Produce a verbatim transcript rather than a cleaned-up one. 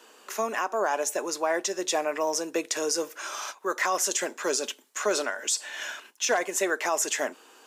phone apparatus that was wired to the genitals and big toes of recalcitrant prison- prisoners. Sure, I can say recalcitrant.